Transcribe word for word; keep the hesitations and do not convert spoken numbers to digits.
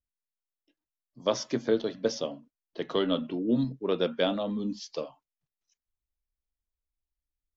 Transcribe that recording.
Was gefällt euch besser, der Kölner Dom oder der Berner Münster?